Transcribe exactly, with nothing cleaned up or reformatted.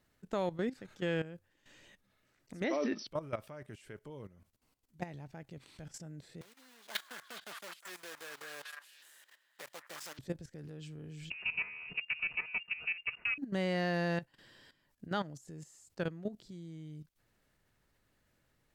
tombé, fait que... Mais tu, parles, tu parles de l'affaire que je fais pas, là. Ben, l'affaire que personne ne fait. de, de, de... Il n'y a pas que personne ne fait, parce que là, je veux... Je... Mais, euh... non, c'est, c'est un mot qui...